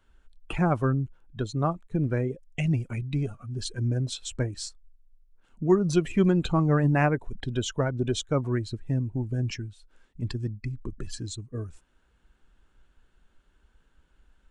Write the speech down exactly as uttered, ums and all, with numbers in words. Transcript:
Cavern does not convey any idea of this immense space. Words of human tongue are inadequate to describe the discoveries of him who ventures into the deep abysses of earth.